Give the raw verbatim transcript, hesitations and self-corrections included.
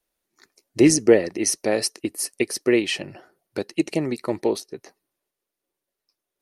This bread is past its expiration, but it can be composted.